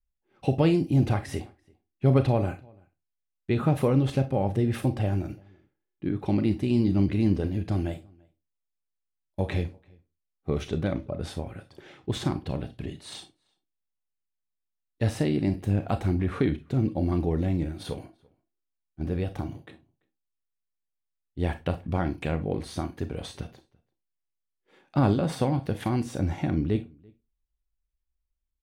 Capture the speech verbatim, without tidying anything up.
Hoppa in i en taxi. Jag betalar. Be chauffören att släppa av dig vid fontänen. Du kommer inte in genom grinden utan mig. Okej, okay. Hörs det dämpade svaret och samtalet bryts. Jag säger inte att han blir skjuten om han går längre än så. Men det vet han nog. Hjärtat bankar våldsamt i bröstet. Alla sa att det fanns en hemlig...